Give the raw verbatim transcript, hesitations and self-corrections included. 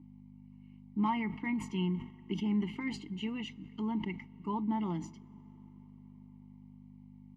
Meyer Prinstein became the first Jewish Olympic gold medalist.